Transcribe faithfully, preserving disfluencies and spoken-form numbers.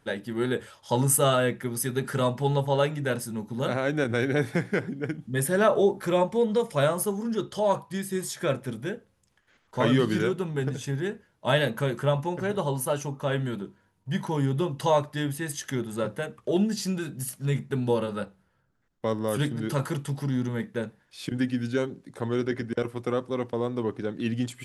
Belki böyle halı saha ayakkabısı ya da kramponla falan gidersin okula. Aynen aynen. Aynen. Mesela o krampon da fayansa vurunca tak diye ses çıkartırdı. Kanka bir Kayıyor bir de. giriyordum ben içeri. Aynen kay- krampon kayıyordu, halı saha çok kaymıyordu. Bir koyuyordum tak diye bir ses çıkıyordu zaten. Onun için de disipline gittim bu arada. Vallahi Sürekli şimdi takır tukur yürümekten. şimdi gideceğim kameradaki diğer fotoğraflara falan da bakacağım. İlginç bir